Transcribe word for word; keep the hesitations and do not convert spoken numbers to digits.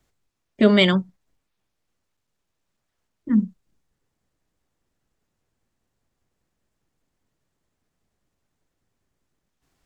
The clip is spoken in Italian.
più o meno. Mm.